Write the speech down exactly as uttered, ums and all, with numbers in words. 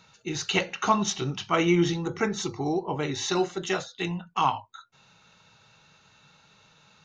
is kept constant by using the principle of a self-adjusting arc.